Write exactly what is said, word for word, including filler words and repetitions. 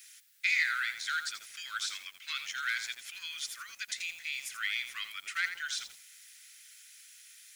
Air exerts a force on the plunger as it flows through the T P three from the tractor support.